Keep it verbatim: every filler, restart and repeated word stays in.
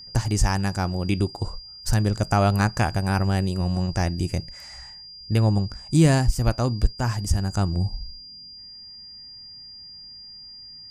Tah di sana kamu didukuh sambil ketawa ngakak Kang Armani ngomong tadi kan. Dia ngomong, iya siapa tahu betah di sana kamu.